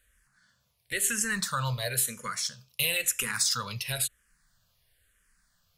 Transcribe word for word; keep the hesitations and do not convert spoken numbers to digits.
This is an internal medicine question, and it's gastrointestinal.